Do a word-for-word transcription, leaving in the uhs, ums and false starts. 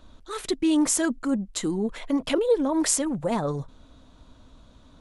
After being so good too, and coming along so well.